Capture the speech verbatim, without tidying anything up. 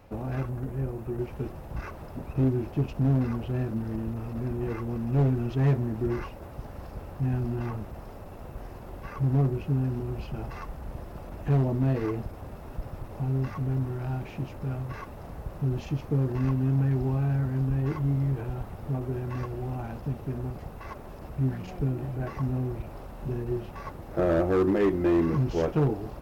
Well, Abner L. Bruce, but he was just known as Abner, you know, really everyone knew him as Abner Bruce. And uh, my mother's name was uh, Ella May. I don't remember how she spelled, whether she spelled her name M A Y or M A E, uh, probably M A Y. I think they must usually spelled it back in those days. Uh, her maiden name is what? Stoll.